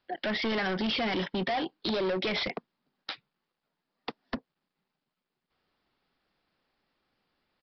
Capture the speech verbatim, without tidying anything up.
recibe la noticia en el hospital y enloquece.